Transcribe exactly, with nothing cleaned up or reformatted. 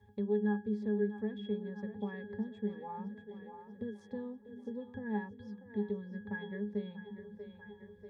It would not be so refreshing as a quiet country walk, but still it would perhaps be doing the kinder thing.